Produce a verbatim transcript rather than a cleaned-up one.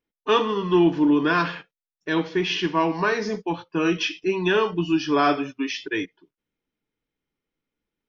Ano Novo Lunar é o festival mais importante em ambos os lados do estreito.